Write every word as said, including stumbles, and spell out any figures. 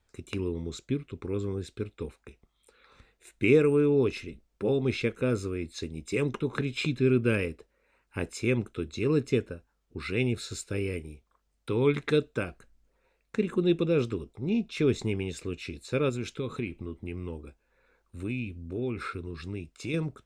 к этиловому спирту, прозванной спиртовкой. В первую очередь помощь оказывается не тем, кто кричит и рыдает, а тем, кто делать это уже не в состоянии. Только так. Крикуны подождут, ничего с ними не случится, разве что охрипнут немного. Вы больше нужны тем, кто